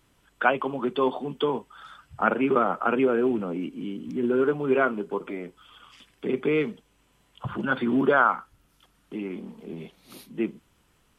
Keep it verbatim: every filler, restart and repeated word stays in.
cae como que todo junto arriba arriba de uno, y, y, y el dolor es muy grande porque Pepe fue una figura eh, eh, de